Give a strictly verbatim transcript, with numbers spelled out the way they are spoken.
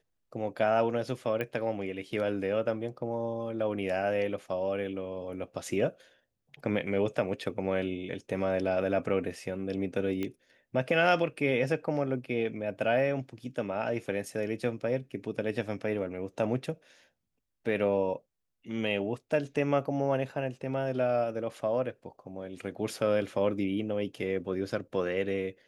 Como cada uno de sus favores está como muy elegido al dedo también, como la unidad de los favores, los, los pasivos. Que Me, me gusta mucho como el, el tema de la, de la progresión del Mythology. Más que nada porque eso es como lo que me atrae un poquito más, a diferencia de Age of Empires, que puta el Age of Empires igual me gusta mucho, pero me gusta el tema, cómo manejan el tema de, la, de los favores, pues como el recurso del favor divino y que podía usar poderes.